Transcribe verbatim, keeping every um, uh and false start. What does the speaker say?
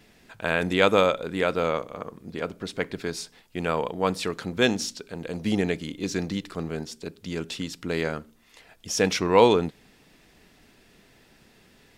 And the other, the other, um, the other perspective is, you know, once you're convinced, and, and Wien Energie is indeed convinced that D L Ts play an essential role in